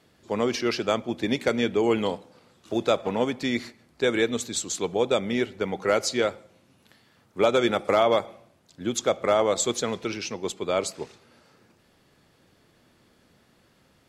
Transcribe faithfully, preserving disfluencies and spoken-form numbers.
Ponovit ću još jedan put i nikad nije dovoljno puta ponoviti ih. Te vrijednosti su sloboda, mir, demokracija, vladavina prava, ljudska prava, socijalno-tržišno gospodarstvo.